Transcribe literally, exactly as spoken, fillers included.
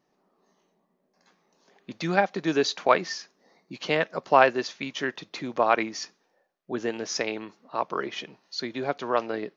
You do have to do this twice. You can't apply this feature to two bodies within the same operation. So you do have to run the,